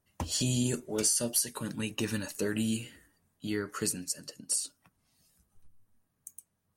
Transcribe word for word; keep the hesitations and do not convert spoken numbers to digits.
He was subsequently given a thirty-year prison sentence.